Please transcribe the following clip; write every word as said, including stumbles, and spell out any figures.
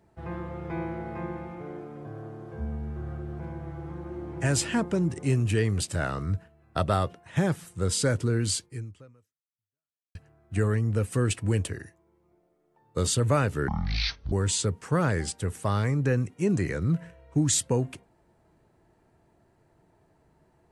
As happened in Jamestown, about half the settlers in Plymouth died during the first winter. The survivors were surprised to find an Indian who spoke